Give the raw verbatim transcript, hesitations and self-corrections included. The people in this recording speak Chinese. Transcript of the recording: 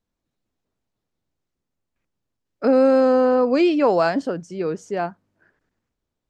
呃，我也有玩手机游戏啊。